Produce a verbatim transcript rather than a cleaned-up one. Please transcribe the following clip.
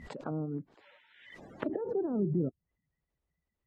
Um, but that's what I would do.